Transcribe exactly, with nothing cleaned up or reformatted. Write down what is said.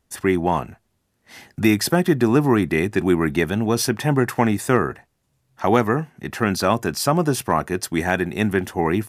three one. The expected delivery date that we were given was September twenty-third. However, it turns out that some of the sprockets we had in inventory